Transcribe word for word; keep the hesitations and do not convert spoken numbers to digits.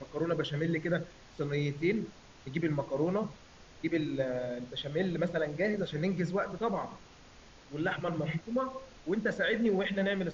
مكرونه بشاميل كده صينيتين، نجيب المكرونه، نجيب البشاميل مثلا جاهز عشان ننجز وقت طبعا، واللحمه المفرومه، وانت ساعدني واحنا نعمل